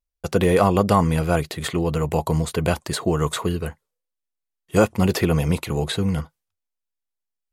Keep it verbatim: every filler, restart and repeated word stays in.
Lettade jag i alla dammiga verktygslådor och bakom moster Bettys hårdrocksskivor. Jag öppnade till och med mikrovågsugnen.